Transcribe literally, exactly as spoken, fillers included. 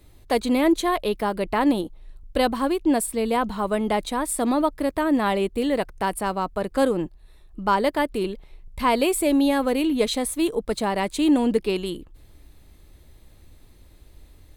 तज्ञांच्या एका गटाने प्रभावित नसलेल्या भावंडाच्या समवक्रता नाळेतील रक्ताचा वापर करून बालकातील थॅलेसेमियावरील यशस्वी उपचाराची नोंद केली.